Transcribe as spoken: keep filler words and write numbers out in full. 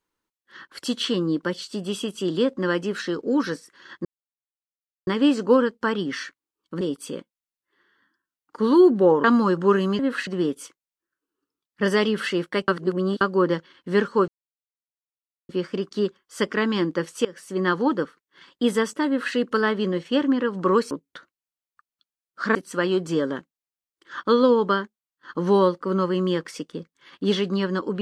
в течение почти десяти лет наводивший ужас на весь город Париж в лете. Клубор, домой бурый медведь, разоривший в какие года в верховьях реки Сакраменто всех свиноводов и заставивший половину фермеров бросить свое дело. Лоба, волк в Новой Мексике, ежедневно убивающий